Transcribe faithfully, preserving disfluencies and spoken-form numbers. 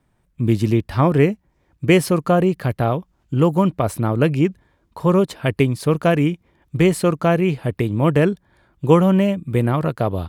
ᱵᱤᱡᱽᱞᱤ ᱴᱷᱟᱣᱨᱮ ᱵᱮᱥᱚᱨᱠᱟᱨᱤ ᱠᱷᱟᱴᱟᱣ ᱞᱚᱜᱚᱱ ᱯᱟᱥᱱᱟᱣ ᱞᱟᱹᱜᱤᱫ ᱠᱷᱚᱨᱚᱪ ᱦᱟᱹᱴᱤᱧ ᱥᱚᱨᱠᱟᱨᱤ ᱵᱮᱥᱚᱨᱠᱟᱨᱤ ᱦᱟᱹᱴᱤᱧ ᱢᱚᱰᱮᱞ ᱜᱚᱲᱦᱚᱱᱮ ᱵᱮᱱᱟᱣ ᱨᱟᱠᱟᱵᱟ ᱾